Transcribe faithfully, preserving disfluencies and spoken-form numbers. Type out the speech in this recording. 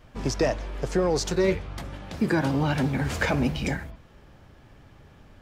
He's dead. The funeral is today. You got a lot of nerve coming here.